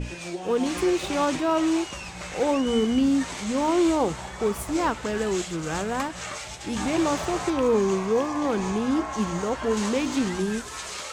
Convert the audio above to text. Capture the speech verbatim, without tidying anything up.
Òní tí ń ṣe ọjọ́rú, oòrùn ni yóò ràn, kò sí àpẹẹrẹ òjò rárá. Ìgbélọsókè oòrùn yóò ràn ní ìlọ́po méjì ní